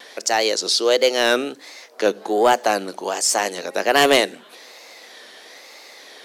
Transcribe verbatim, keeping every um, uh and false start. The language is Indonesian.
percaya sesuai dengan kekuatan kuasanya. Katakan amin.